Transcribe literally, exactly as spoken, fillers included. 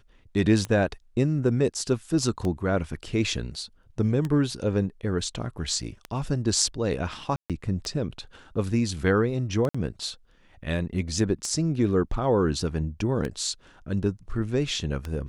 It is that in the midst of physical gratifications, the members of an aristocracy often display a haughty contempt of these very enjoyments, and exhibit singular powers of endurance under the privation of them.